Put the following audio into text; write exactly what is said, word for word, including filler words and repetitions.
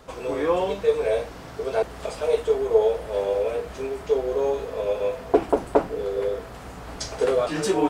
그렇기 때문에 그분 상해 쪽으로 어, 중국 쪽으로 어, 그, 들어가.